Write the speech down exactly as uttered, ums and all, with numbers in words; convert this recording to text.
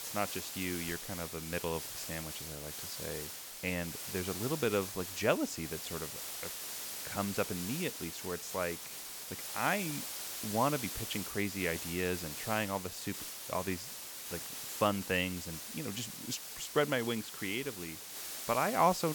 it's not just you. You're kind of the middle of the sandwich, as I like to say. And there's a little bit of like jealousy that sort of uh, comes up in me, at least, where it's like, like I want to be pitching crazy ideas and trying all the super, all these like fun things, and you know, just, just spread my wings creatively. But I also